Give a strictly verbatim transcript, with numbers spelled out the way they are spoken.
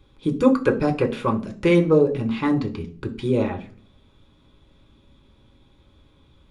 He took the packet from the table and handed it to Pierre.